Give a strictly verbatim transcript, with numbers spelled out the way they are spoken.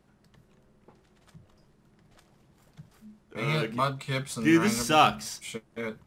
Dang uh, it, Mudkips and dude, this sucks. Shit.